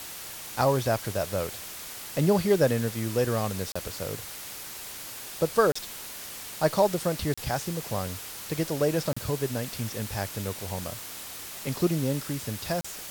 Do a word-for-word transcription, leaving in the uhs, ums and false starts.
hours after that vote, and you'll hear that interview later on in this episode. But first, I called the Frontier's Cassie McClung to get the latest on COVID nineteen's impact in Oklahoma, including the increase in tests